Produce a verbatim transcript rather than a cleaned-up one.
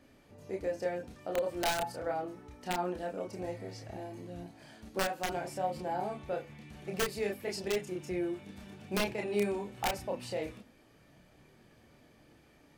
because there are a lot of labs around town that have Ultimakers, and uh, we have one ourselves now, but it gives you a flexibility to make a new ice pop shape.